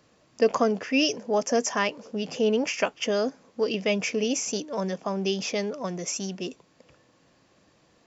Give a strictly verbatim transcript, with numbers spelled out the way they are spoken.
the concrete watertight retaining structure will eventually sit on a foundation on the seabed